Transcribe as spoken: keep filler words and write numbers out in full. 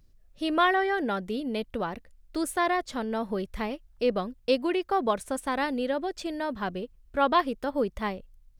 ହିମାଳୟ ନଦୀ ନେଟୱାର୍କ ତୁଷାରାଚ୍ଛନ୍ନ ହୋଇଥାଏ ଏବଂ ଏଗୁଡ଼ିକ ବର୍ଷସାରା ନିରବଚ୍ଛିନ୍ନ ଭାବେ ପ୍ରବାହିତ ହୋଇଥାଏ ।